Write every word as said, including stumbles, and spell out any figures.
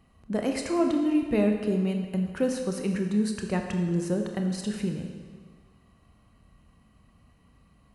The extraordinary pair came in and Chris was introduced to Captain Blizzard and Mister Feeney.